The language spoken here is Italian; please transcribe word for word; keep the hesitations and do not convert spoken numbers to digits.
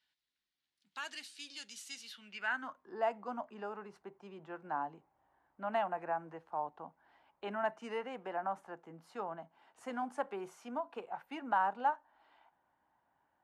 Padre e figlio distesi su un divano leggono i loro rispettivi giornali. Non è una grande foto e non attirerebbe la nostra attenzione se non sapessimo che a firmarla